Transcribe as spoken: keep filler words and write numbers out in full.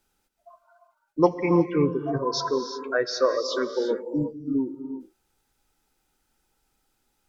Looking through the telescope, I saw a circle of deep blue.